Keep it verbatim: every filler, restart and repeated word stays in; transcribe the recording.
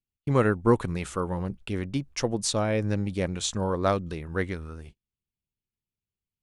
He muttered brokenly for a moment, gave a deep, troubled sigh, and then began to snore loudly and regularly.